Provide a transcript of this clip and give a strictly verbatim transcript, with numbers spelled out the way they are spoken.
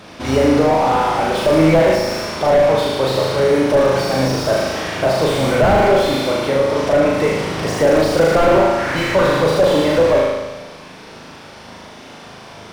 Viendo a, a los familiares para, por supuesto, hacer todo lo que sea necesario, gastos funerarios y cualquier otro trámite que esté a nuestro cargo y, por supuesto, asumiendo cualquier